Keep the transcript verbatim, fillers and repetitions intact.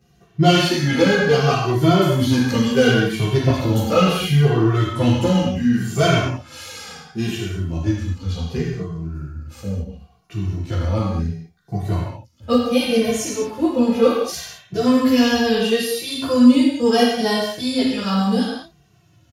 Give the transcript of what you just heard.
Marie Ségudel, Bernard Gauvin, vous êtes candidat à l'élection départementale sur le canton du Vallon. Et je vais vous demander de vous présenter comme le font tous vos camarades et concurrents. Ok, merci beaucoup, bonjour. Donc, euh, je suis connue pour être la fille du rameneur.